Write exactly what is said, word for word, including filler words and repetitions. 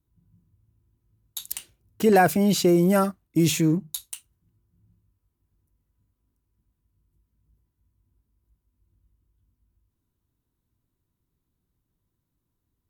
Kí la fi ń ṣe iyán iṣu?